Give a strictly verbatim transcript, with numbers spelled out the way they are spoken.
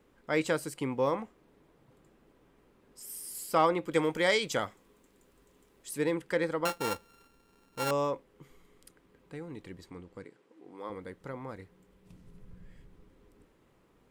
Aici să schimbăm. Sau ne putem opri aici. Și să vedem care e treaba acolo. Uh, dar unde trebuie să mă duc? Mamă, dar e prea mare.